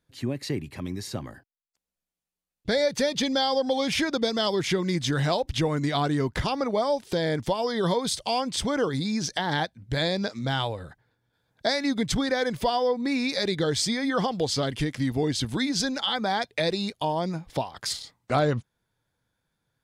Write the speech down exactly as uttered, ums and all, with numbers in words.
Q X eighty coming this summer. Pay attention, Maller Militia. The Ben Maller Show needs your help. Join the audio commonwealth and follow your host on Twitter. He's at Ben Maller. And you can tweet at and follow me, Eddie Garcia, your humble sidekick, the voice of reason. I'm at Eddie on Fox. I have